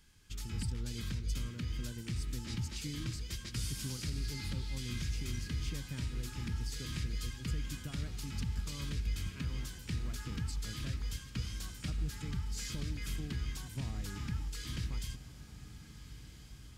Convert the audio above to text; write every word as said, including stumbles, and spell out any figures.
to Mister Lenny Fontana for letting me spin these tunes. If you want any info on these tunes, check out the link in the description. It will take you directly to Karmic Power Records, okay? Uplifting, soulful vibe.